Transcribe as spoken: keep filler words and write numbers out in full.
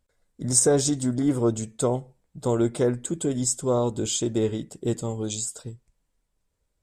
Il s'agit du livre du temps dans lequel toute l'histoire de Chébérith est enregistrée.